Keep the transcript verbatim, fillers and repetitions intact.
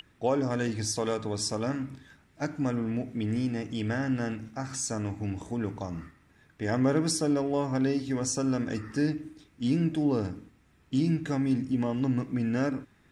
قال عليه الصلاة والسلام Akmalul mu'minine imanen ahsanuhum huluqan. Peygamberimiz sallallahu aleyhi ve sellem aytdi, eng to'la, eng kamil imonli mu'minlar